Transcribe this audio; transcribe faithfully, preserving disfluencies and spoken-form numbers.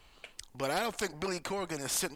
But I don't think Billy Corgan is sitting